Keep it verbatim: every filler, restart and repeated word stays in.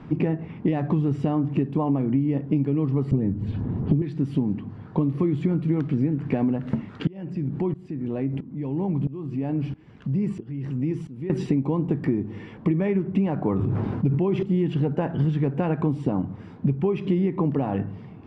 é a acusação de que a atual maioria enganou os barcelenses sobre este assunto, quando foi o senhor anterior Presidente de Câmara que, antes e depois de ser eleito e ao longo de doze anos, disse e redisse vezes sem conta que, primeiro, tinha acordo, depois que ia resgatar, resgatar a concessão, depois que a ia comprar